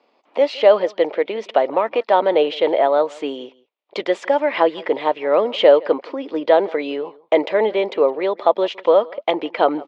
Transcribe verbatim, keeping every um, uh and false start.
This show has been produced by Market Domination, L L C. To discover how you can have your own show completely done for you and turn it into a real published book and become